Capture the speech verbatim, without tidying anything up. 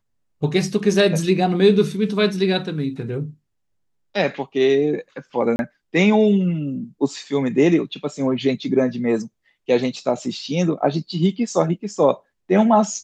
Porque se tu quiser desligar no meio do filme, tu vai desligar também, entendeu? É, porque é foda, né? Tem um. Os filmes dele, tipo assim, o Gente Grande mesmo, que a gente tá assistindo, a gente ri que só, ri que só. Tem umas